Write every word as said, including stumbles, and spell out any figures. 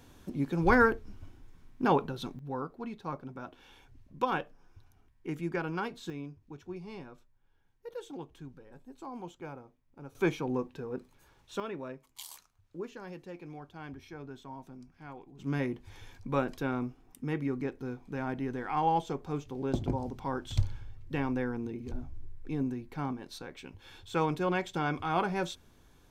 You can wear it. No, it doesn't work. What are you talking about? But if you've got a night scene, which we have, it doesn't look too bad. It's almost got a, an official look to it. So anyway, wish I had taken more time to show this off and how it was made. But um, maybe you'll get the, the idea there. I'll also post a list of all the parts down there in the, uh, in the comment section. So until next time, I ought to have...